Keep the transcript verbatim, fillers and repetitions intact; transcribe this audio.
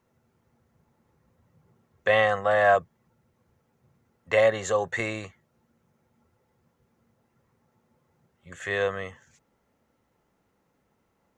BandLab, Daddy's O P. You feel me?